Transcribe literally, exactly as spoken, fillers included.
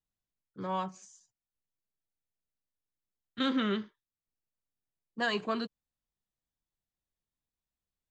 Nossa. Uhum. Não, e quando